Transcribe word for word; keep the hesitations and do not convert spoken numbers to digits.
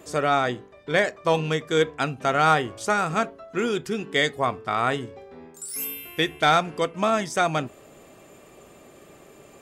สรายและต้องไม่เกิดอันตรายสาหัสหรือถึงแก่ความตายติดตามกฎหมายสามัญ